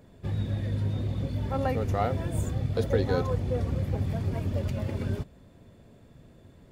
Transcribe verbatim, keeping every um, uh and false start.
I like. You want to try it? It's pretty good.